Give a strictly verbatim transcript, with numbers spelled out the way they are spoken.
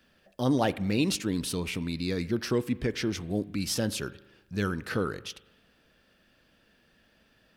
Unlike mainstream social media, your trophy pictures won't be censored. They're encouraged.